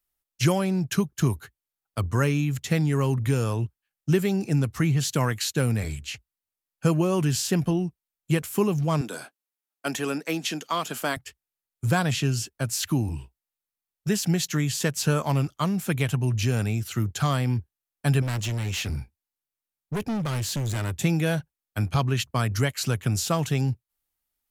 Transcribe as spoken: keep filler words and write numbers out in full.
Join Tuk Tuk, a brave ten-year-old girl living in the prehistoric Stone Age. Her world is simple, yet full of wonder, until an ancient artifact vanishes at school. This mystery sets her on an unforgettable journey through time and imagination. Written by Susanna Tinga and published by Drexler Consulting,